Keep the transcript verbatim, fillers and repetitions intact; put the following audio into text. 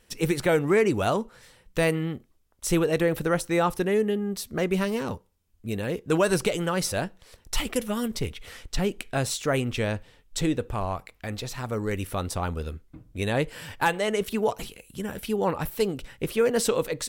If it's going really well, then see what they're doing for the rest of the afternoon and maybe hang out. You know, the weather's getting nicer. Take advantage. Take a stranger to the park and just have a really fun time with them, you know? And then if you want, you know, if you want, I think if you're in a sort of ex-